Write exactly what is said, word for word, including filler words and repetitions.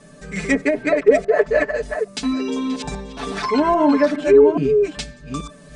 Oh, we got the kiwi!